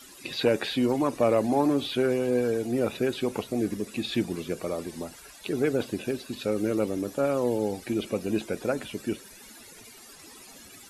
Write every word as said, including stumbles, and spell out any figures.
σε αξίωμα παρά μόνο σε μια θέση όπως ήταν η Δημοτική Σύμβουλος, για παράδειγμα. Και βέβαια στη θέση της ανέλαβε μετά ο κ. Παντελής Πετράκης, ο οποίος